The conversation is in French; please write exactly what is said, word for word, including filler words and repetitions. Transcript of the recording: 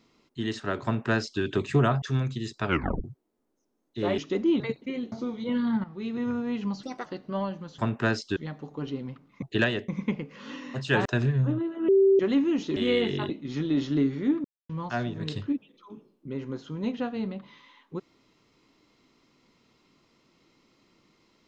Il est sur la grande place de Tokyo, là. Tout le monde qui disparaît. Bah, Et je te dis, il était, je me souviens. Oui, oui, oui, oui, je m'en souviens parfaitement. Je me grande place de. souviens pourquoi j'ai aimé. Et là, il y a. Ah, tu l'as t'as vu? Oui, hein oui, oui, oui. Je l'ai vu, je l'ai, Et. je l'ai, je l'ai vu, mais je m'en Ah oui, souvenais ok. plus du tout. Mais je me souvenais que j'avais aimé. Oui,